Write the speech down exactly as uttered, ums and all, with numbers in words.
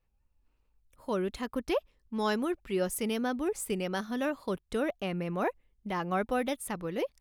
সৰু থাকোঁতে মই মোৰ প্ৰিয় চিনেমাবোৰ চিনেমা হলৰ সত্তৰ এম এমৰ ডাঙৰ পৰ্দাত চাবলৈ